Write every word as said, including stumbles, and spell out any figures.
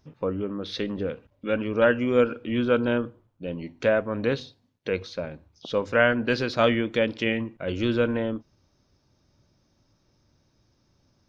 for your messenger. When you write your username, then you tap on this text sign. So friend, this is how you can change a username